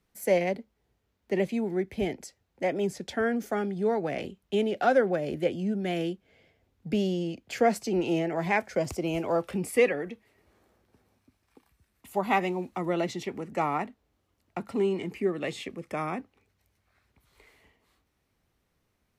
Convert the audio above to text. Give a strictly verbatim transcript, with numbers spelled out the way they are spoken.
said that if you will repent, that means to turn from your way, any other way that you may be trusting in or have trusted in or considered for having a relationship with God, a clean and pure relationship with God.